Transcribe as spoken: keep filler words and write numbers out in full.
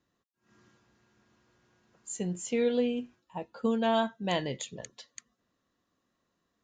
Sincerely, Acuna Management.